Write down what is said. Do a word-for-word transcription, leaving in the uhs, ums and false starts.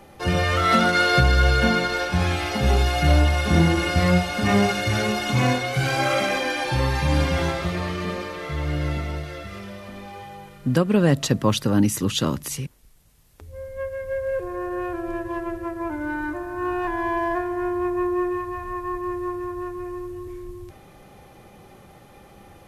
Dobro veče, poštovani slušaoci.